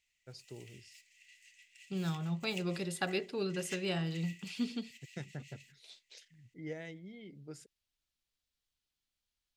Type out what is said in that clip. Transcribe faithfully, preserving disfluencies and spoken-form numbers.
das torres. Não, não conheço. Vou querer saber tudo dessa viagem. E aí você